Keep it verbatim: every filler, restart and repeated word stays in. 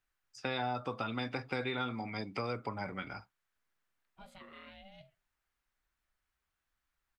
sea totalmente estéril al momento de ponérmela. O sea,